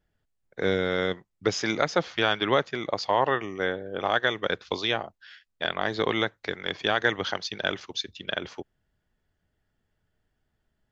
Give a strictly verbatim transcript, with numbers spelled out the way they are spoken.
آه، بس للأسف يعني دلوقتي الأسعار ال- العجل بقت فظيعة. يعني أنا عايز أقول لك إن في عجل بخمسين ألف وبستين ألف.